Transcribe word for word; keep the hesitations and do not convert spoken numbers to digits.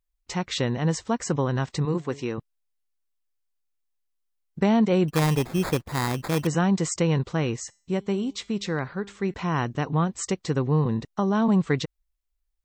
protection and is flexible enough to move with you. Band-Aid brand adhesive pads are designed to stay in place, yet they each feature a hurt-free pad that won't stick to the wound, allowing for